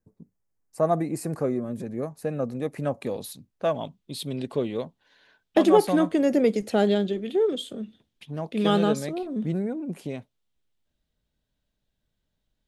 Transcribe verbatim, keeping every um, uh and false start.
Sana bir isim koyayım önce diyor. Senin adın diyor Pinokyo olsun. Tamam. İsmini koyuyor. Ondan Acaba sonra Pinokyo ne demek İtalyanca biliyor musun? Bir Pinokyo ne manası var demek? mı? Bilmiyorum ki.